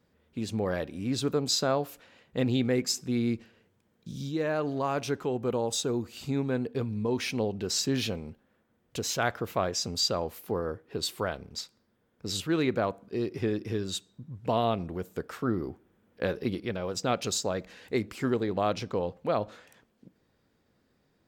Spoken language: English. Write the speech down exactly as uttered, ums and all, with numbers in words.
He's more at ease with himself, and he makes the, yeah, logical, but also human, emotional decision to sacrifice himself for his friends. This is really about his bond with the crew. Uh, you know, it's not just like a purely logical, well,